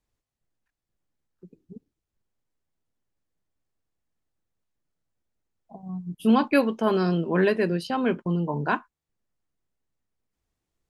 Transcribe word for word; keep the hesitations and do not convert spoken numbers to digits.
어, 중학교부터는 원래대로 시험을 보는 건가?